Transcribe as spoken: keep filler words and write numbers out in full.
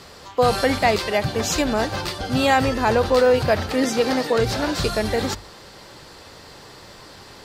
purple টাইপের একটা shimmer নিয়ে আমি ভালো করে ওই কাট ক্রিজ যেখানে করেছিলাম সেখানটাতে